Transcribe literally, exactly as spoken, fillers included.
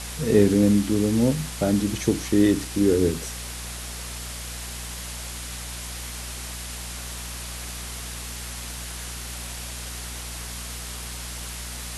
Evrenin durumu bence birçok şeyi etkiliyor, evet.